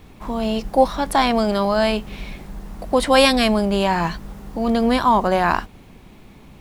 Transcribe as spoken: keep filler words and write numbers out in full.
เฮ้ยกูเข้าใจมึงนะเว้ยกูช่วยยังไงมึงดีอะกูนึกไม่ออกเลยอะ